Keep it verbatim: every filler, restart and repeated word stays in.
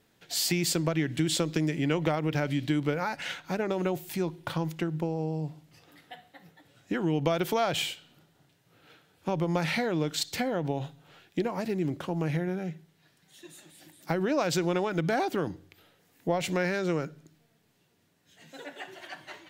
see somebody or do something that you know God would have you do, but I, I don't know, I don't feel comfortable. You're ruled by the flesh. Oh, but my hair looks terrible. You know, I didn't even comb my hair today. I realized it when I went in the bathroom, washed my hands and went,